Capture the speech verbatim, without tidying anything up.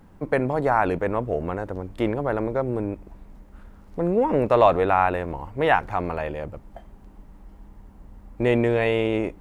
มันเป็นเพราะยาหรือเป็นเพราะผมนะแต่มันกินเข้าไปแล้วมันก็มันมันง่วงตลอดเวลาเลยหมอไม่อยากทำอะไรเลยแบบเหนื่อย